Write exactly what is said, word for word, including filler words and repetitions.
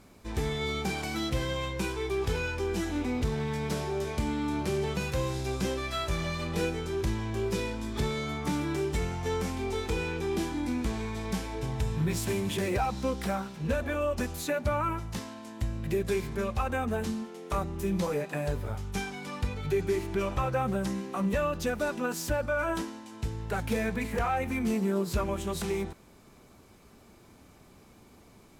Myslím, že jablka nebylo by třeba, kdybych byl Adamem a ty moje Eva. Kdybych byl Adamem a měl tě vedle sebe, také bych ráj vyměnil za možnost líp.